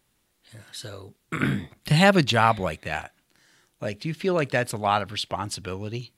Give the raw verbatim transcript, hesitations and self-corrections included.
Yeah, so to have a job like that, like, do you feel like that's a lot of responsibility?